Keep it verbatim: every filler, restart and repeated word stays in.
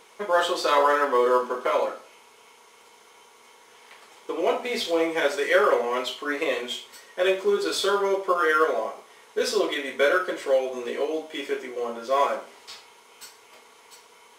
Brushless outrigger motor and propeller. The one-piece wing has the ailerons pre-hinged and includes a servo per aileron. This will give you better control than the old P fifty-one design.